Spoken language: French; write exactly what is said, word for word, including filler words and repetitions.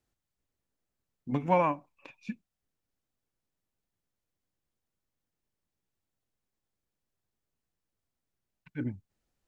Donc voilà. Si- Très bien.